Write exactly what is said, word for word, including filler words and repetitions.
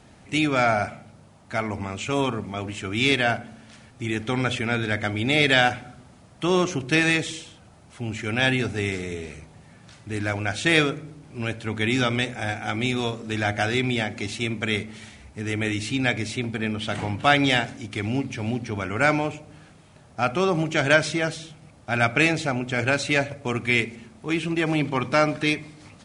Activa, Carlos Mansor, Mauricio Viera, director nacional de la Caminera, todos ustedes, funcionarios de, de la UNASEB, nuestro querido am amigo de la Academia que siempre de Medicina que siempre nos acompaña y que mucho, mucho valoramos. A todos muchas gracias, a la prensa muchas gracias, porque hoy es un día muy importante.